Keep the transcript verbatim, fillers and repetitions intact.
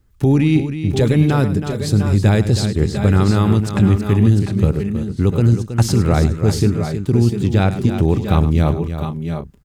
پوری جگنناتھ سند ہدایتس پیٹھ بناونہٕ آمٕژ امہِ فلمہِ ہٕنٛز کٔر لوٗکن ہٕنٛز اصل راے حٲصِل تہٕ روٗز تجارتی طور کامیاب